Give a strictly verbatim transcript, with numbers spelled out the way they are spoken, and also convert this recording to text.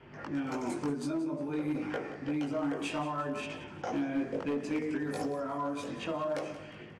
You know, presumably these aren't charged. Uh, they take three or four hours to charge.